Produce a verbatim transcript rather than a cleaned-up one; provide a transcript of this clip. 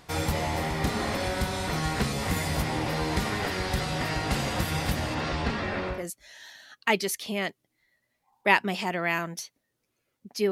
Because I just can't wrap my head around doing